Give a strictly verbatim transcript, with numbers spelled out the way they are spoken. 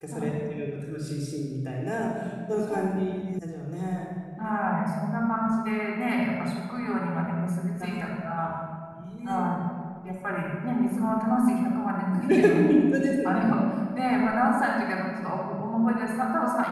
それっていう楽しいシーンみたいな、そういう感じそう、ですよね。はい、そんな感じでね、やっぱ職業にまで結びついたから、ねはい、やっぱりね、水も楽しいひゃくまで抜けてるのに、本当ですね。あの、ね、まあ、何歳の時はちょっと思い出す、多分さ、